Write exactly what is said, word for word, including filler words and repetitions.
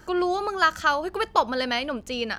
กูรู้ว่ามึงรักเขาให้กูไปตบมันเลยไหมหนุ่มจีนอะ